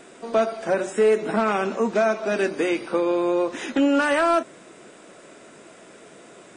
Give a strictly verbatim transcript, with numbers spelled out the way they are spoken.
पत्थर से धान उगा कर देखो नया